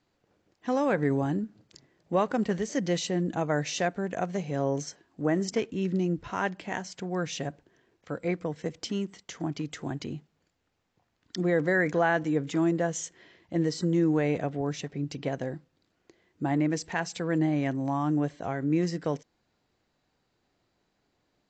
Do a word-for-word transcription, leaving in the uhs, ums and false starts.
Hello everyone. Welcome to this edition of our Shepherd of the Hills Wednesday evening podcast worship for April fifteenth, twenty twenty. We are very glad that you have joined us in this new way of worshiping together. My name is Pastor Renee, and along with our musical